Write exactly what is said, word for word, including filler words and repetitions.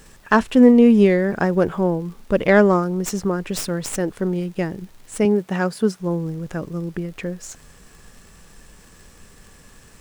After the new year, I went home, but ere long Missus Montresor sent for me again, saying that the house was lonely without little Beatrice.